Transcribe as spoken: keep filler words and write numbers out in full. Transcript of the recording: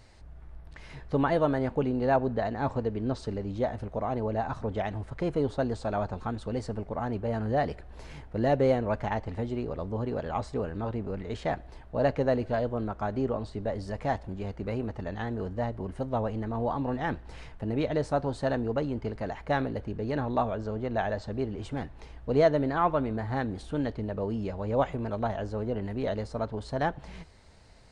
ثم أيضا من يقول إني لا بد أن آخذ بالنص الذي جاء في القرآن ولا أخرج عنه، فكيف يصلي الصلوات الخمس وليس في القرآن بيان ذلك؟ فلا بيان ركعات الفجر ولا الظهر ولا العصر ولا المغرب ولا العشاء، ولا كذلك أيضا مقادير أنصباء الزكاة من جهة بهيمة الأنعام والذهب والفضة، وإنما هو أمر عام. فالنبي عليه الصلاة والسلام يبين تلك الأحكام التي بينها الله عز وجل على سبيل الإشمال. ولهذا من أعظم مهام السنة النبوية، وهي وحي من الله عز وجل النبي عليه الصلاة والسلام،